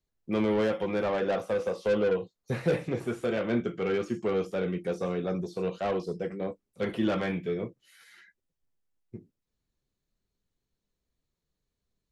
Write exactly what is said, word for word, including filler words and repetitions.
No me voy a poner a bailar salsa solo necesariamente, pero yo sí puedo estar en mi casa bailando solo house o techno tranquilamente, ¿no?